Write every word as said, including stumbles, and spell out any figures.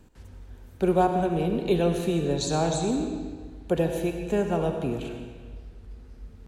Probablement era el fill de Zòsim, prefecte de l'Epir.